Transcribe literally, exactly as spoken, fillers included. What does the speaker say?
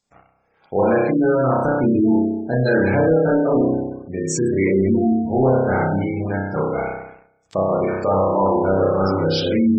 ولكننا نعتقد أن الهدف الأول من سفر أيوب هو التعليم من التوبة. فقد اختار الله هذا الرجل الشريف